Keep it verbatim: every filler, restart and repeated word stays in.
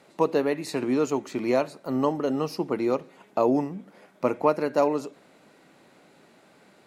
Pot haver-hi servidors auxiliars en nombre no superior a un per quatre taules